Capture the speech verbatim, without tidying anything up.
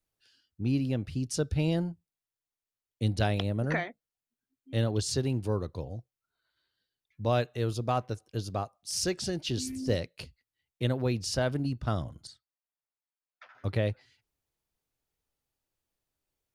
medium pizza pan in diameter. Okay. And it was sitting vertical, but it was about the it was about six inches thick, and it weighed seventy pounds. Okay.